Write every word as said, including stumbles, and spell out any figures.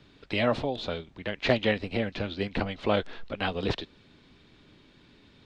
the aerofoil, so we don't change anything here in terms of the incoming flow, but now the lifted